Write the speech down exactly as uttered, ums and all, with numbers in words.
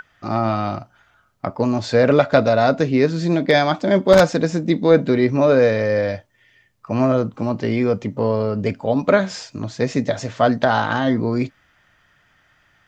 a, a conocer las cataratas y eso, sino que además también puedes hacer ese tipo de turismo de, ¿cómo, cómo te digo? Tipo de compras. No sé si te hace falta algo, ¿viste?